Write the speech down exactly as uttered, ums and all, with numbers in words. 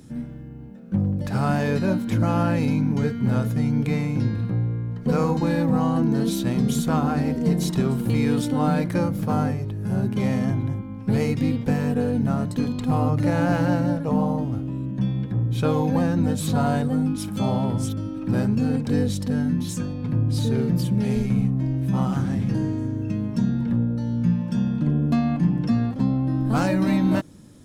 Tired of trying with nothing gained. Though we're on the same side, it still feels like a fight again. Maybe better not to talk at all. So when the silence falls, then the distance suits me fine. I remember